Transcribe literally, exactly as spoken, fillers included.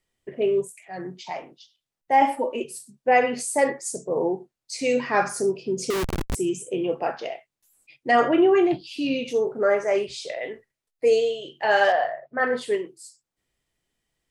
things can change. Therefore, it's very sensible to have some contingencies in your budget. Now, when you're in a huge organisation, the uh, management